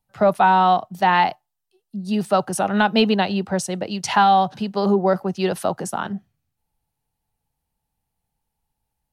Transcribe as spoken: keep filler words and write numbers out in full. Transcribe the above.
profile that you focus on, or not, maybe not you personally, but you tell people who work with you to focus on?